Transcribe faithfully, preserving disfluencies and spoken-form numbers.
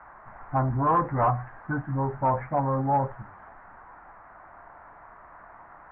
and low draft suitable for shallow waters.